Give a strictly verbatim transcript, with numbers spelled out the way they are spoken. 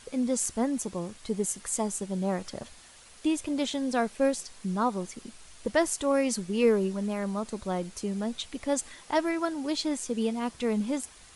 indispensable to the success of a narrative. These conditions are first, novelty. The best stories weary when they are multiplied too much because everyone wishes to be an actor in his